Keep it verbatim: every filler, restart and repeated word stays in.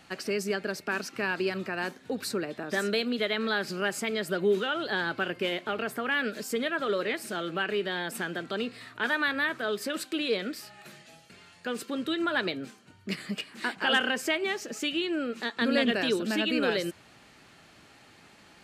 Accés i altres parts que havien quedat obsoletes. També mirarem les ressenyes de Google, eh, perquè el restaurant Senyora Dolores, al barri de Sant Antoni, ha demanat als seus clients que els puntuïn malament. Que les ressenyes siguin en negatius, siguin dolents.